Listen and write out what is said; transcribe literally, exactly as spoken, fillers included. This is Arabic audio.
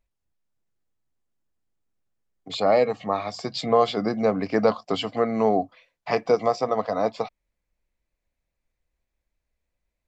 مش عارف، ما حسيتش ان هو شددني قبل كده. كنت اشوف منه حتة مثلا لما كان قاعد في